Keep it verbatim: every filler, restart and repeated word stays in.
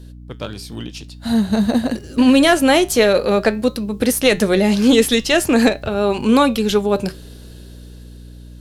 пытались вылечить? У меня, знаете, как будто бы преследовали они, если честно, многих животных.